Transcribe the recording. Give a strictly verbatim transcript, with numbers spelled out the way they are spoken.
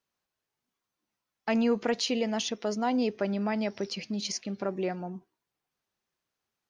Они упрочили наши познания и понимание по техническим проблемам.